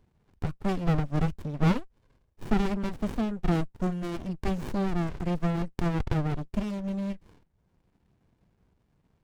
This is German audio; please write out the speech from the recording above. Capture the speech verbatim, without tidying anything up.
per cui la lavorativa, sarei molto sempre con il pensiero rivolto ai poveri crimini,